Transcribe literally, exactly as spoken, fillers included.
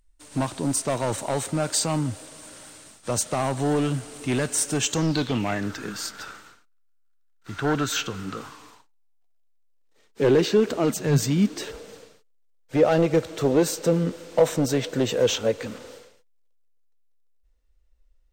macht uns darauf aufmerksam, dass da wohl die letzte Stunde gemeint ist, die Todesstunde. Er lächelt, als er sieht, wie einige Touristen offensichtlich erschrecken.